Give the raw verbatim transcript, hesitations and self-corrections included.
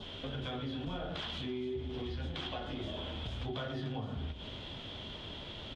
Kami semua di tulisannya bupati, bupati semua.